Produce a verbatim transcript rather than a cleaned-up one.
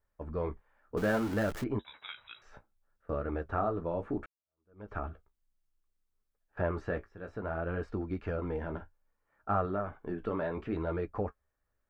avgång och den lät sig inte för metall var fortfarande metall. Fem, sex resenärer stod i kön med henne. Alla utom en kvinna med kort